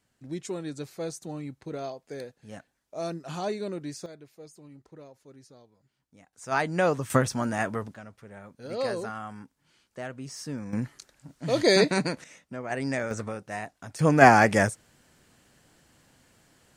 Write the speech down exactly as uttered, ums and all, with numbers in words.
which one is the first one you put out there. Yeah. And how are you going to decide the first one you put out for this album? Yeah, so I know the first one that we're going to put out oh. because um, that'll be soon. Okay. Nobody knows about that until now, I guess.